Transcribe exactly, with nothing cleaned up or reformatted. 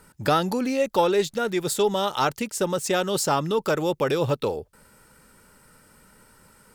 ગાંગુલીએ કોલેજના દિવસોમાં આર્થિક સમસ્યાનો સામનો કરવો પડ્યો હતો.